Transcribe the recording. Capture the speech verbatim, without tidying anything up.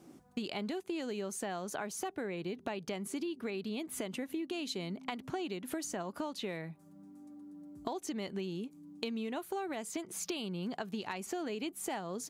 The endothelial cells are separated by density gradient centrifugation and plated for cell culture. Ultimately, immunofluorescent staining of the isolated cells